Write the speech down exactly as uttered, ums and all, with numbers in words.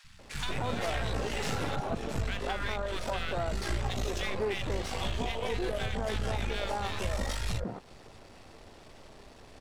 Hold on. That's already fucked up. It's stupid. It's nothing about it.